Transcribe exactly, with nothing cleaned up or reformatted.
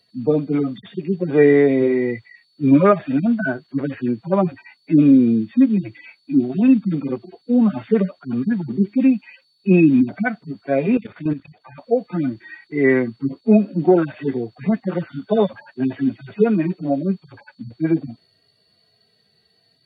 donde los dos equipos de Nueva Zelanda representaban en Sydney y Wellington derrotó uno a cero a Melbourne Victory y MacArthur caía frente a Auckland eh, por un gol a cero. Con este resultado, la sensación en este momento, después de